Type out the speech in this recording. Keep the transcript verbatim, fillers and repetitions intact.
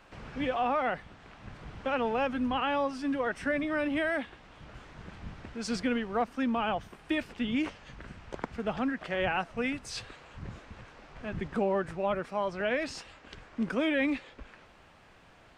We are about eleven miles into our training run here. This is going to be roughly mile fifty for the one hundred K athletes at the Gorge Waterfalls race, including